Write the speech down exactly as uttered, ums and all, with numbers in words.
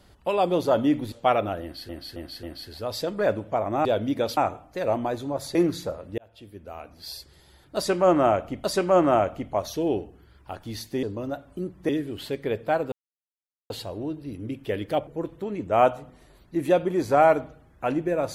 Olá, meus amigos paranaenses. A Assembleia do Paraná de Amigas terá mais uma sequência de atividades. Na semana que, na semana que passou, aqui esteve, semana inteira, o secretário da Saúde, Michele Capô, oportunidade de viabilizar a liberação